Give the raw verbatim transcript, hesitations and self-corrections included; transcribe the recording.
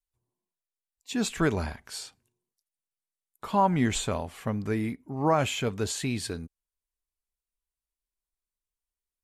Just relax. Calm yourself from the rush of the season.